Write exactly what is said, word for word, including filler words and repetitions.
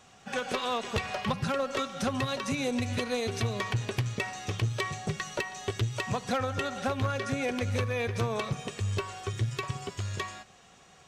मखण ॾुध मां जीअं निकिरे थो मखण ॾुध मां जीअं निकिरे थो